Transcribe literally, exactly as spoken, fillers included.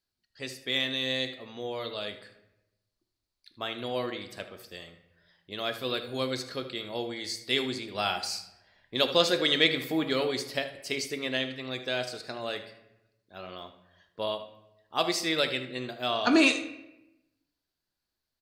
Hispanic, a more like minority type of thing. You know, I feel like whoever's cooking always, they always eat last. You know, plus like when you're making food, you're always t- tasting it and everything like that. So it's kind of like, I don't know. But obviously like in, in uh, I mean,